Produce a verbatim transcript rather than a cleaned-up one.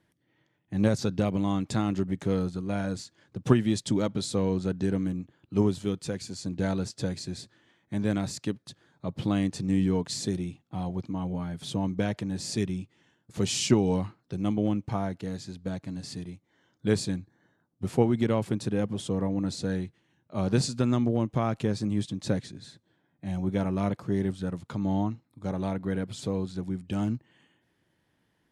And that's a double entendre because the last, the previous two episodes, I did them in Louisville, Texas, and Dallas, Texas. And then I skipped a plane to New York City uh, with my wife. So I'm back in the city for sure. The number one podcast is back in the city. Listen, before we get off into the episode, I want to say uh, this is the number one podcast in Houston, Texas. And we got a lot of creatives that have come on. We've got a lot of great episodes that we've done.